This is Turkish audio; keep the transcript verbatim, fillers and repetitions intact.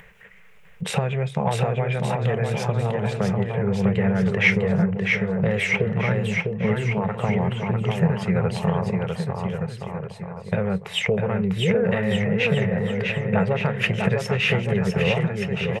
Sadece mesela Azerbaycan'dan gelen insanlar mesela getiriyor bunu genelde şu genelde şu e, Sobra'ya Sobra marka var. İngiltere sigarası sigarası evet Sobra diye şey yani zaten filtresi şey diye